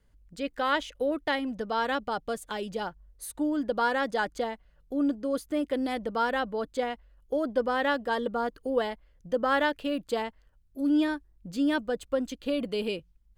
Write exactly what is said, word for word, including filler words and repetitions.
जे काश ओह् टाइम दबारा बापस आई जा स्कूल दबारा जाचै उ'न्न दोस्तें कन्नै दबारा बौह्चै ओह् दबारा गल्ल बात होऐ दबारा खेढचै उइयां जि'यां बचपन च खेढदे हे